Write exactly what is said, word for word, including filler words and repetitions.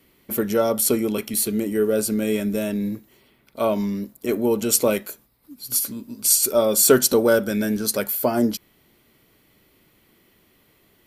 for jobs. So you like you submit your resume, and then um, it will just like s- uh, search the web and then just like find